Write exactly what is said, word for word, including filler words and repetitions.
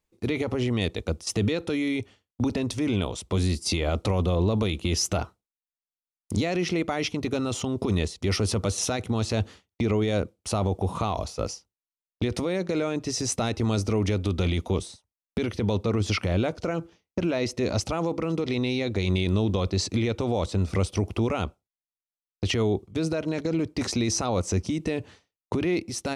Reikia pažymėti, kad stebėtojui būtent Vilniaus pozicija atrodo labai keista. Ją rišliai paaiškinti gana sunku, nes viešuose pasisakymuose vyrauja sąvokų chaosas. Lietuvoje galiojantis įstatymas draudžia du dalykus – pirkti baltarusišką elektrą ir leisti Astravo branduoliniai jėgainiai naudotis Lietuvos infrastruktūra. Tačiau vis dar negaliu tiksliai savo atsakyti, kuri įstatymą